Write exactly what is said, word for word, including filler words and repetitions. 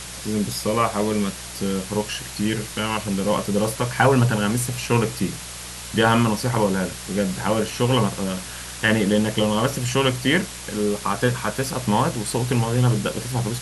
التزم بالصلاة، حاول ما تخرجش كتير، فاهم؟ عشان ده وقت دراستك. حاول ما تنغمسش في الشغل كتير، دي اهم نصيحة بقولها لك بجد. حاول الشغل ما ت- يعني لانك لو انغمست في الشغل كتير ال- هت- هتسقط مواد، وسقوط المواد هنا بت- بتدفع فلوس